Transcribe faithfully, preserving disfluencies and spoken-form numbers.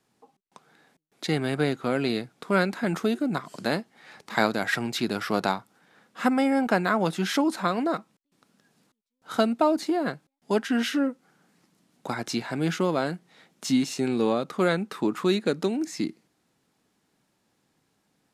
这枚贝壳里突然探出一个脑袋，他有点生气地说道：“还没人敢拿我去收藏呢。”很抱歉，我只是……呱唧还没说完，鸡心螺突然吐出一个东西。